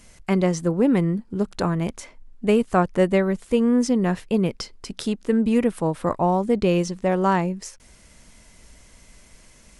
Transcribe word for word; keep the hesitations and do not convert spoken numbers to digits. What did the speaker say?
And as the women looked on it, they thought that there were things enough in it to keep them beautiful for all the days of their lives.